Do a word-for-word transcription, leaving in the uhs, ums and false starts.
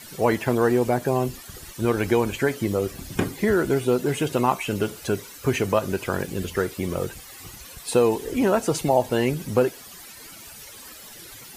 while you turn the radio back on in order to go into straight key mode. Here, there's a there's just an option to, to push a button to turn it into straight key mode. So, you know, that's a small thing, but it,